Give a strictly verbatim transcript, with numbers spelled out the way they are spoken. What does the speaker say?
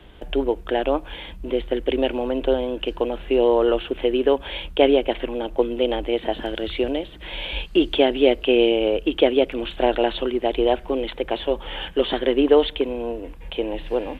Tuvo claro desde el primer momento en que conoció lo sucedido que había que hacer una condena de esas agresiones y que había que y que había que mostrar la solidaridad con, en este caso, los agredidos, quien, quienes bueno